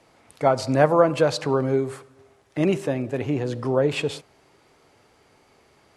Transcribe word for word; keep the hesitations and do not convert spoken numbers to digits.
God's never unjust to remove anything that he has graciously